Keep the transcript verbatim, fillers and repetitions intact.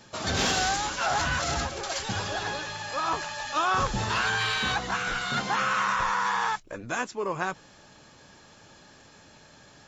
And that's what'll happen.